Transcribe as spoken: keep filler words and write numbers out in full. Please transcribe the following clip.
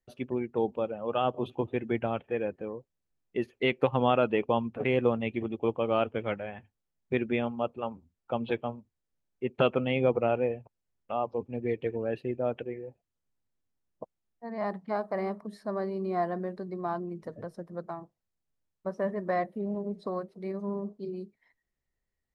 की पूरी टॉपर है और आप उसको फिर भी डांटते रहते हो। इस एक तो हमारा देखो, हम फेल होने की बिल्कुल कगार पे खड़े हैं, फिर भी हम मतलब कम से कम इतना तो नहीं घबरा रहे। आप अपने बेटे को वैसे ही डांट रही हो। अरे यार क्या करें, अब कुछ समझ ही नहीं आ रहा, मेरे तो दिमाग नहीं चलता सच बताऊं। बस ऐसे बैठी हूँ सोच रही हूँ कि